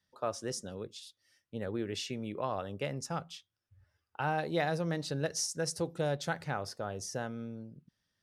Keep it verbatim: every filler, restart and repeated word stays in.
podcast listener, which, you know, we would assume you are, then get in touch. Uh, yeah, as I mentioned, let's let's talk uh, Trackhouse, guys. Um,